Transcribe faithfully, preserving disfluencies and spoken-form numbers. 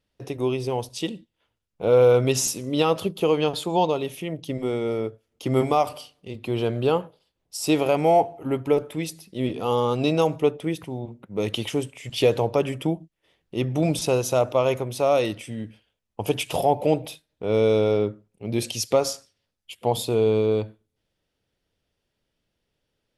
catégorisé en style. Euh, mais c'est- mais il y a un truc qui revient souvent dans les films qui me, qui me marque et que j'aime bien, c'est vraiment le plot twist. Il- Un énorme plot twist où bah, quelque chose, tu t'y attends pas du tout. Et boum, ça, ça apparaît comme ça et tu, en fait, tu te rends compte euh, de ce qui se passe. Je pense. euh,